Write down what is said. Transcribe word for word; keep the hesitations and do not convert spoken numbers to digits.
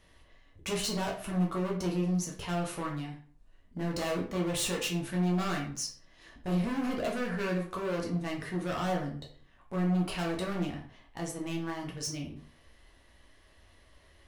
Drifted up from the gold diggings of California. No doubt they were searching for new mines, but who had ever heard of gold in Vancouver Island, or New Caledonia, as the mainland was named?